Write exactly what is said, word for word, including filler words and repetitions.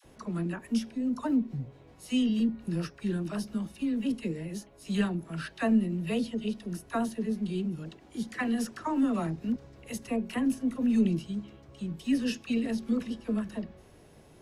Commander anspielen konnten. Sie liebten das Spiel und was noch viel wichtiger ist, sie haben verstanden, in welche Richtung Star Citizen gehen wird. Ich kann es kaum erwarten, es der ganzen Community, die dieses Spiel erst möglich gemacht hat,